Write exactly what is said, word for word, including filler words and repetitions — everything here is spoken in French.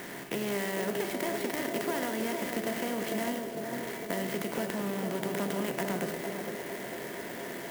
Et euh, ok, super, super. Et toi alors, Ria, qu'est-ce que t'as fait au final? euh, C'était quoi ton, ton, ton tournée? Attends, parce que